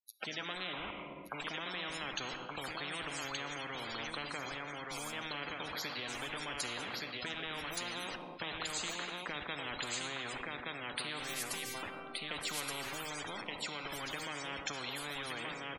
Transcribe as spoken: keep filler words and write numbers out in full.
Kinde mang'eny, gima miyo ng'ato ok yud muya moromo kaka muya mar oksijen bedo matin, pile obwongo ok chik kaka ng'ato yueyo, kaka ng'ato tiyo gi stima e chwalo obwongo e chwalo kuonde ma ng'ato yueyoe.